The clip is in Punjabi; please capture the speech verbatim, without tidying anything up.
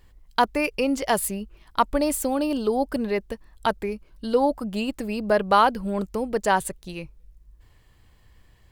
ਅਤੇ ਇੰਜ ਅਸੀਂ ਆਪਣੇ ਸੁਹਣੇ ਲੋਕ-ਨ੍ਰਿਤ ਅਤੇ ਲੋਕ-ਗੀਤ ਵੀ ਬਰਬਾਦ ਹੋਣ ਤੋਂ ਬਚਾ ਸਕੀਏ.